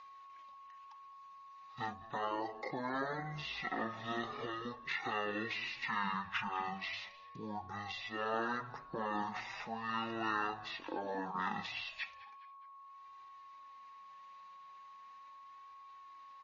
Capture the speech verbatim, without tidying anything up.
The backgrounds of the hotel stages were designed by freelance artists.